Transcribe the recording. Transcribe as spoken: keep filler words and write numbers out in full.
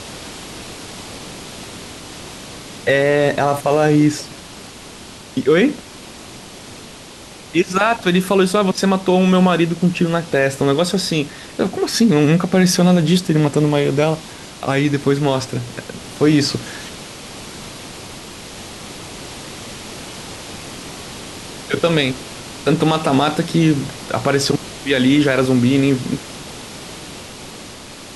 É, ela fala isso. E- Oi? Exato, ele falou isso, ah, você matou o meu marido com um tiro na testa, um negócio assim. Eu, como assim? Nunca apareceu nada disso, ele matando o marido dela. Aí depois mostra. Foi isso. Eu também. Tanto mata-mata que apareceu um zumbi ali, já era zumbi, nem